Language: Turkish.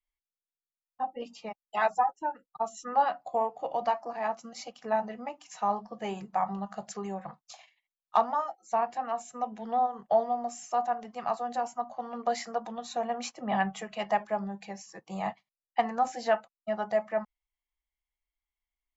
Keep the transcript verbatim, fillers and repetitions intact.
Tabii ki. Ya zaten aslında korku odaklı hayatını şekillendirmek sağlıklı değil. Ben buna katılıyorum. Ama zaten aslında bunun olmaması zaten dediğim az önce aslında konunun başında bunu söylemiştim yani Türkiye deprem ülkesi diye. Hani nasıl Japonya'da deprem